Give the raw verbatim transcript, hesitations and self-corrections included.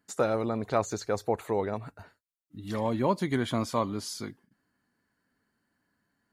Det är väl den klassiska sportfrågan. Ja, jag tycker det känns alldeles